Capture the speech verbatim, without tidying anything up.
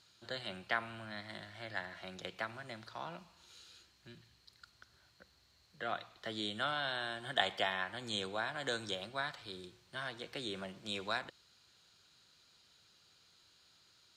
tới hàng trăm hay là hàng vài trăm anh em khó lắm. Rồi tại vì nó nó đại trà, nó nhiều quá, nó đơn giản quá thì nó cái gì mà nhiều quá